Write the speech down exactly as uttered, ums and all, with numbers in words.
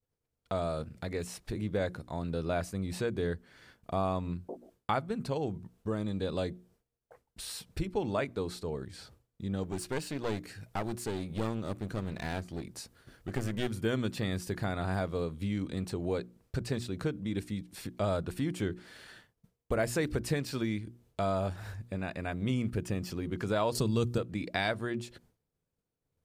uh, I guess, piggyback on the last thing you said there. Um, I've been told, Brandon, that like s- people like those stories, you know, but especially like I would say young up and coming athletes, because it gives them a chance to kind of have a view into what potentially could be the fu- uh, the future. But I say potentially, uh, and I, and I mean potentially, because I also looked up the average